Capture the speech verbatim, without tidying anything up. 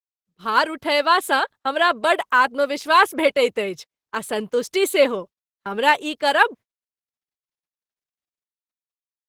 भार उठयबासँ हमरा बड्ड आत्मविश्वास भेटैत अछि आ सन्तुष्टि सेहो। हमरा ई करब